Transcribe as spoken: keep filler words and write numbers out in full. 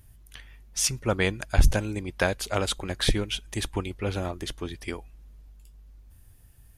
Simplement estan limitats a les connexions disponibles en el dispositiu.